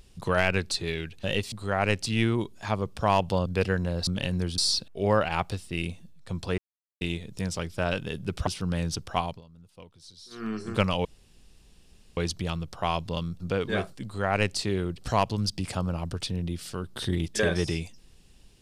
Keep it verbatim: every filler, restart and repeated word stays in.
Gratitude. If gratitude, you have a problem, bitterness, and there's or apathy, complacency, things like that, the process remains a problem, and the focus is mm-hmm. going to always be on the problem. But yeah. with gratitude, problems become an opportunity for creativity. Yes.